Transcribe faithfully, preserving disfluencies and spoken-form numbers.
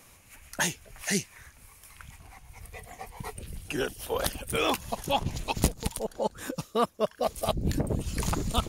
Hey, hey. Good boy.